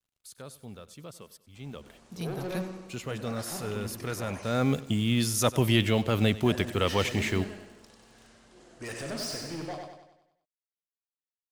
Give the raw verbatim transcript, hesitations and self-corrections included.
Z Fundacji Wasowskiej. Dzień dobry. Dzień dobry. Przyszłaś do nas z prezentem i z zapowiedzią pewnej płyty, która właśnie się